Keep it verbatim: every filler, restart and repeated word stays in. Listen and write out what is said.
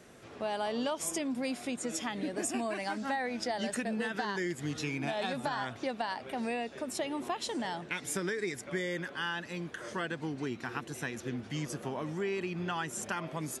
Well, I lost him briefly to Tanya this morning. I'm very jealous. You could but never back. lose me, Gina. No, ever. You're back. You're back, and we're concentrating on fashion now. Absolutely, it's been an incredible week. I have to say, it's been beautiful. A really nice stamp on